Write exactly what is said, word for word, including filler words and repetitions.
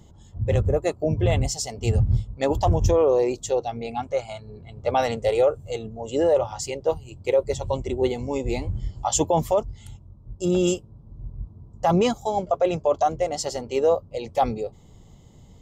pero creo que cumple en ese sentido. Me gusta mucho, lo he dicho también antes en, en tema del interior, el mullido de los asientos, y creo que eso contribuye muy bien a su confort, y también juega un papel importante en ese sentido el cambio.